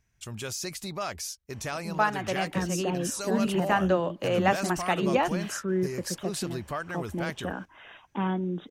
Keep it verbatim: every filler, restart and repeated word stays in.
From just sixty bucks, Italian van a tener que seguir utilizando eh, las mascarillas. They exclusively partner with Factor. And